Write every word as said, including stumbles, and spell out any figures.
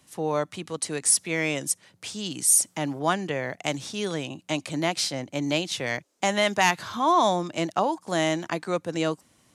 for people to experience peace and wonder and healing and connection in nature. And then back home in Oakland, I grew up in the Oakland